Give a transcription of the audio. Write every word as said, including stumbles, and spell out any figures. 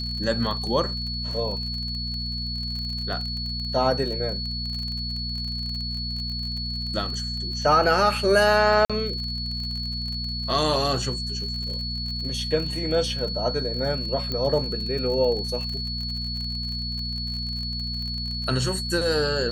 لعب مع كبار. اه لا بتاع عادل امام. لا ما شفتوش. بتاع انا هحلم. اه اه شفته شفته اه مش كان في مشهد عادل امام راح الهرم بالليل هو وصاحبه؟ انا شفت